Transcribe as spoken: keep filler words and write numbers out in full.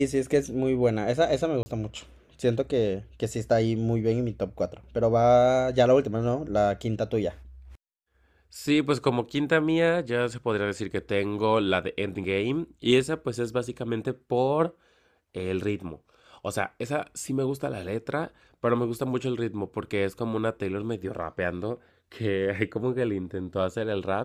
Sí, sí, es que es muy buena. Esa, esa me gusta mucho. Siento que, que sí está ahí muy bien en mi top cuatro. Pero va ya la última, ¿no? La quinta tuya. Sí, pues como quinta mía ya se podría decir que tengo la de Endgame y esa pues es básicamente por el ritmo. O sea, esa sí me gusta la letra, pero me gusta mucho el ritmo porque es como una Taylor medio rapeando que hay como que le intentó hacer el rap